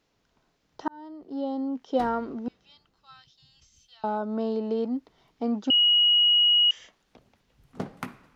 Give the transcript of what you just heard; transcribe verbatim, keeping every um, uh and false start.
Tan Ean Kiam, Vivian Quahe Seah Mei Lin, and